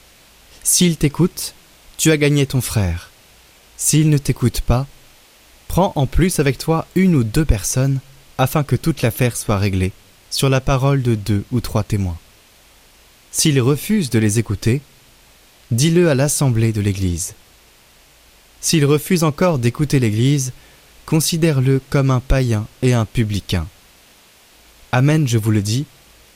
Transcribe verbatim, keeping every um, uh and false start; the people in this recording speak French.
S'il t'écoute, tu as gagné ton frère. S'il ne t'écoute pas, prends en plus avec toi une ou deux personnes afin que toute l'affaire soit réglée sur la parole de deux ou trois témoins. S'il refuse de les écouter, dis-le à l'assemblée de l'Église. S'il refuse encore d'écouter l'Église, considère-le comme un païen et un publicain. Amen, je vous le dis,